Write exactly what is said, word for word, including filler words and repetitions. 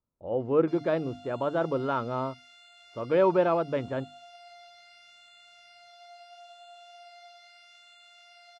हो वर्ग काय नुस्त्या बाजार भरला हांगा. सगळे उबे रावात बेंचांचेर.